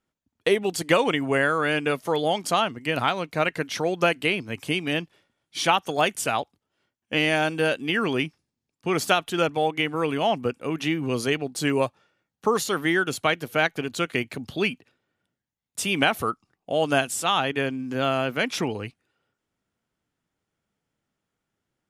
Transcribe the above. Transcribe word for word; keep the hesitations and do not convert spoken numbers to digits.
able to go anywhere, and uh, for a long time, again, Highland kind of controlled that game. They came in, shot the lights out, and uh, nearly put a stop to that ball game early on, but O G was able to uh, persevere despite the fact that it took a complete team effort on that side, and uh, eventually